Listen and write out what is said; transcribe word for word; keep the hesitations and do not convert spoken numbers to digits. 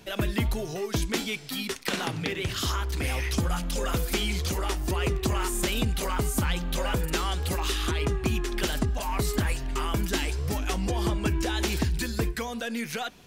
मेरा मैं लिखूं होश में ये गीत कला मेरे हाथ में है। थोड़ा थोड़ा फील, थोड़ा वाइब, थोड़ा सीन, थोड़ा साइक, थोड़ा नाम, थोड़ा high beat, colour bars like arm like boy Mohammad Ali, दिल लगांदा नहीं रात।